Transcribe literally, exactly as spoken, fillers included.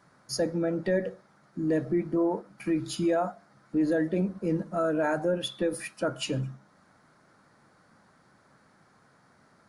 Segmented lepidotrichia, resulting in a rather stiff structure.